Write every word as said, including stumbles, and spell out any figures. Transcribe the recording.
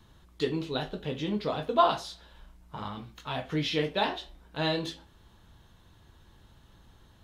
didn't let the pigeon drive the bus. Um, I appreciate that, and